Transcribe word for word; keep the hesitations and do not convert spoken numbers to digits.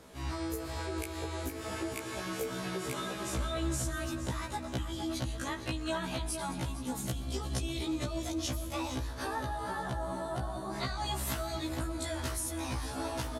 Saw you inside by the beach, clapping your hands, stomping your feet. You didn't know that you fell. Oh, now you're falling under a spell.